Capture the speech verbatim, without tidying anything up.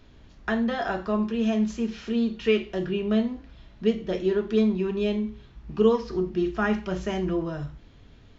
Under a comprehensive free trade agreement with the European Union growth would be five percent lower